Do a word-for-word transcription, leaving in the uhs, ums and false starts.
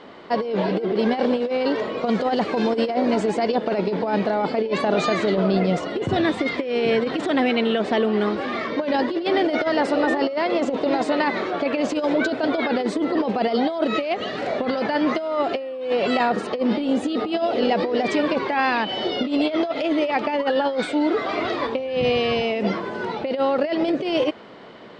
De, de primer nivel, con todas las comodidades necesarias para que puedan trabajar y desarrollarse los niños. ¿Qué zonas, este, ¿De qué zonas vienen los alumnos? Bueno, aquí vienen de todas las zonas aledañas. Esta es una zona que ha crecido mucho tanto para el sur como para el norte, por lo tanto, eh, la, en principio, la población que está viniendo es de acá del lado sur, eh, pero realmente